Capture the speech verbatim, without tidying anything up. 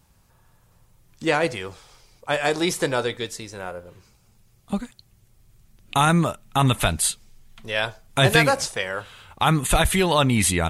Yeah, I do. I, at least another good season out of him. Okay. I'm on the fence. Yeah, I and think that's fair. I'm. I feel uneasy on